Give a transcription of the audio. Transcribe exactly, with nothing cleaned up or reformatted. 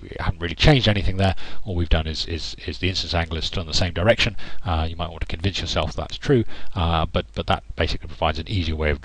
we haven't really changed anything there. All we've done is, is, is the instance angle is still in the same direction. Uh, you might want to convince yourself that's true, uh, but, but that basically provides an easier way of